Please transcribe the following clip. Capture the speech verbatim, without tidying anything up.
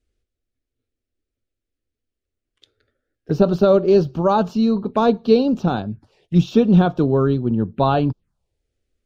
This episode is brought to you by Game Time. You shouldn't have to worry when you're buying